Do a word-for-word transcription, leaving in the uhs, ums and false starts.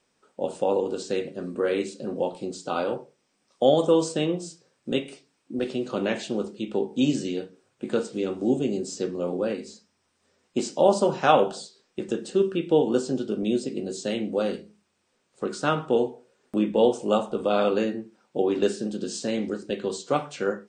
or follow the same embrace and walking style. All those things make making connection with people easier because we are moving in similar ways. It also helps if the two people listen to the music in the same way. For example, we both love the violin, or we listen to the same rhythmical structure,